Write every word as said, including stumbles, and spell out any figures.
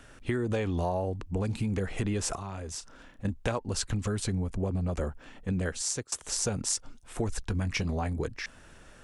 Here they lolled, blinking their hideous eyes, and doubtless conversing with one another in their sixth sense, fourth dimension language.